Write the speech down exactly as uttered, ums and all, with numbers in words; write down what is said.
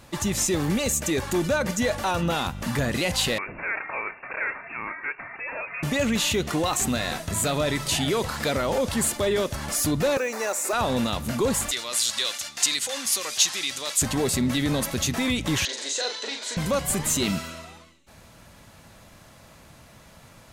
Идти все вместе туда, где она горячая. Убежище классное. Заварит чаек, караоке споет. Сударыня сауна в гости вас ждет. Телефон сорок четыре двадцать восемь девяносто четыре и шестьдесят тридцать двадцать семь.